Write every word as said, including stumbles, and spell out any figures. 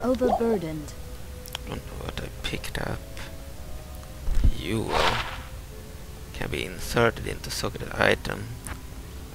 Overburdened. I don't know what I picked up. Fuel can be inserted into socketed item.